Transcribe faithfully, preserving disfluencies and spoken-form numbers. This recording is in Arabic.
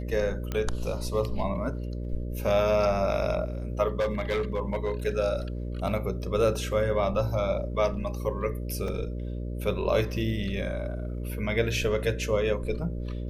ككلية حسابات ومعلومات، فانت عارف بقى مجال البرمجة وكده. انا كنت بدأت شوية بعدها بعد ما اتخرجت في الاي تي في مجال الشبكات شوية وكده،